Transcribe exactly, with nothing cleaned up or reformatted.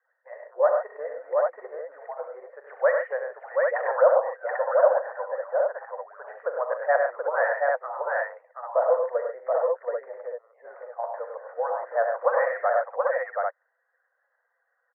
And once it gets, once it gets into one of these situations where you have a relative, you have a relative that does it, particularly one that passes away, passes away, but hopefully, but hopefully you can, you can talk to them before they pass away, pass away, but